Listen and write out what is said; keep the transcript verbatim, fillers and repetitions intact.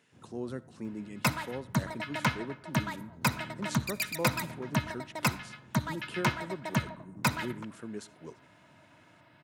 Clothes are cleaned again. He falls back into his favorite delusion and struts about before the church gates in the character of a bridegroom waiting for Miss Gwilt.